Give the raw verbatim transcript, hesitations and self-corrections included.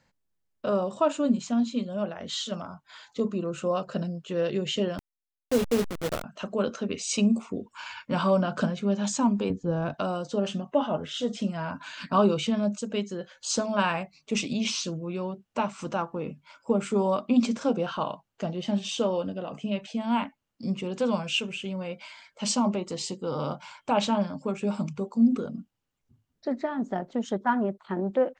呃，话说你相信人有来世吗？就比如说，可能你觉得有些人他过得特别辛苦，然后呢，可能是因为他上辈子呃做了什么不好的事情啊，然后有些人呢这辈子生来就是衣食无忧、大富大贵，或者说运气特别好，感觉像是受那个老天爷偏爱。你觉得这种人是不是因为他上辈子是个大善人，或者说有很多功德呢？是这样子的，就是当你谈对